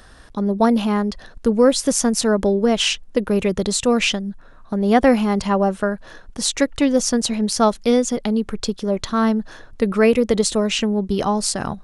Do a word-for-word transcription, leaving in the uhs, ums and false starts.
On the one hand, the worse the censorable wish, the greater the distortion. On the other hand, however, the stricter the censor himself is at any particular time, the greater the distortion will be also.